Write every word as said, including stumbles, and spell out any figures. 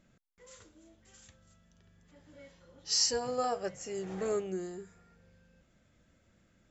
шалава ты ебаная